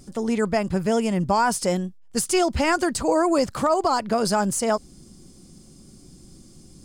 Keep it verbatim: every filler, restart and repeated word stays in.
at the Leader Bank Pavilion in Boston. The Steel Panther Tour with Crowbot goes on sale.